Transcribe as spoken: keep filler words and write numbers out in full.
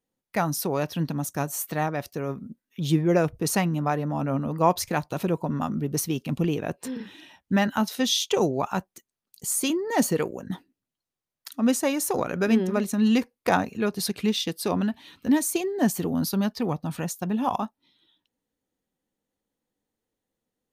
veckan så. Jag tror inte man ska sträva efter att hjula upp i sängen varje morgon och gapskratta, för då kommer man bli besviken på livet. Mm. Men att förstå att sinnesron, om vi säger så, det behöver mm. inte vara liksom lycka, det låter så klyschigt så, men den här sinnesron som jag tror att de flesta vill ha,